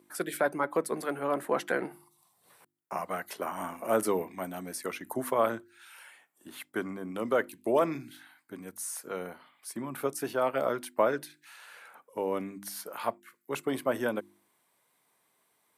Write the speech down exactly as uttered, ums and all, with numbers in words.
Magst du dich vielleicht mal kurz unseren Hörern vorstellen? Aber klar, also mein Name ist Joshi Kufal. Ich bin in Nürnberg geboren, bin jetzt äh, siebenundvierzig Jahre alt, bald, und habe ursprünglich mal hier an der